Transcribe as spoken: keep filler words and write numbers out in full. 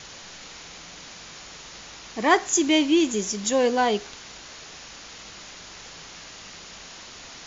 Рад тебя видеть, джой лайк.